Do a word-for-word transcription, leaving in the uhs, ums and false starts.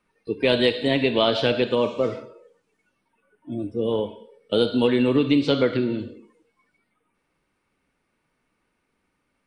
तो क्या देखते हैं कि बादशाह के तौर पर तो हज़रत मौलवी नूरुद्दीन साहब बैठे हुए हैं।